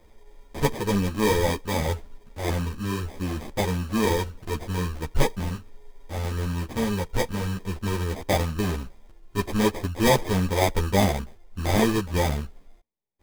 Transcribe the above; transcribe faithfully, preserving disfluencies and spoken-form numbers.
puts it in the grill like that, and it moves the spotting gear, which moves the pitman, and in return the pitman is moving the spotting beam, which makes the gear string go up and down. Now you're done.